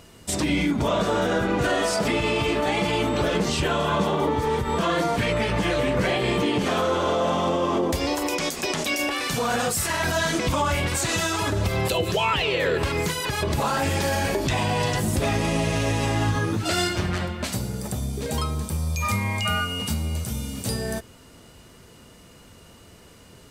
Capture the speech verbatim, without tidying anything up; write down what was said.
Steve won the Steve England Show on Piccadilly Radio. one oh seven point two The Wire. Wire F M.